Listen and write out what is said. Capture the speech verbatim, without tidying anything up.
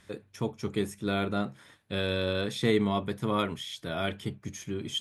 Çok çok eskilerden e, şey muhabbeti varmış işte erkek güçlü işte